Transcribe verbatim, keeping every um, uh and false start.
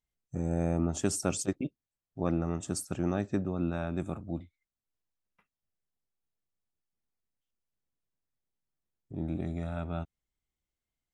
آه، مانشستر سيتي ولا مانشستر يونايتد ولا ليفربول؟ الإجابة